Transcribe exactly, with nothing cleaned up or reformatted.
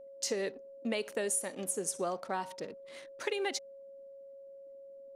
to make those sentences well-crafted. Pretty much